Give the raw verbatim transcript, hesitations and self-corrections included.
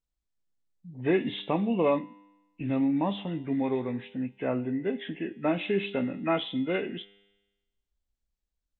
Ve İstanbul'da ben inanılmaz hani dumura uğramıştım ilk geldiğimde. Çünkü ben şey işte hani Mersin'de